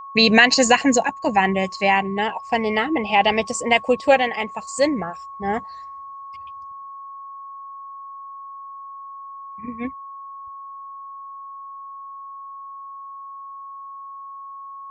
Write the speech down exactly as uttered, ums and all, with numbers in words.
wie manche Sachen so abgewandelt werden, ne? Auch von den Namen her, damit es in der Kultur dann einfach Sinn macht, ne? Mhm.